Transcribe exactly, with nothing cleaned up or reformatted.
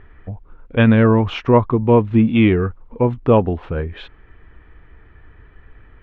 An arrow struck above the ear of Doubleface.